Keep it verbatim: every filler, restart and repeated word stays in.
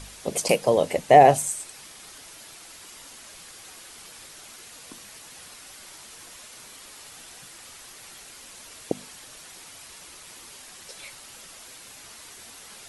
Let's take a look at this.